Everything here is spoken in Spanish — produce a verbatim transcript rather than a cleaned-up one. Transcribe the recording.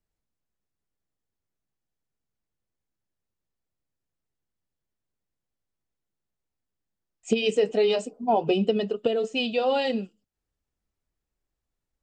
Sí, se estrelló así como veinte metros, pero sí, yo en,